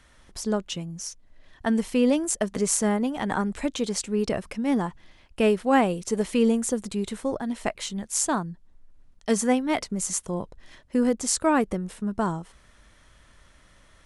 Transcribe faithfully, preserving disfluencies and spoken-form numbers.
lodgings, and the feelings of the discerning and unprejudiced reader of Camilla gave way to the feelings of the dutiful and affectionate son, as they met Missus Thorpe, who had descried them from above.